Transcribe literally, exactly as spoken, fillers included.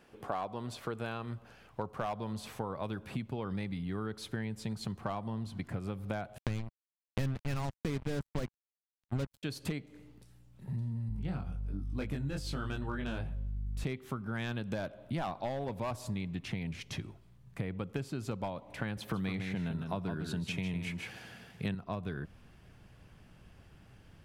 problems for them or problems for other people, or maybe you're experiencing some problems because of that thing. And and I'll say this, like, let's just take, yeah, like in this sermon, we're going to take for granted that, yeah, all of us need to change too, okay? But this is about transformation, transformation in others, others and change, change in others.